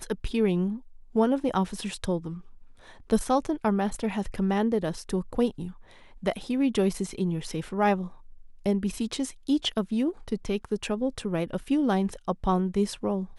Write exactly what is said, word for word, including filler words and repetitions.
appearing, one of the officers told them, "The Sultan our master hath commanded us to acquaint you that he rejoices in your safe arrival, and beseeches each of you to take the trouble to write a few lines upon this roll,